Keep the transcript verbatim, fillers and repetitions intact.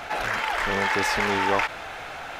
Sim, esse mijó.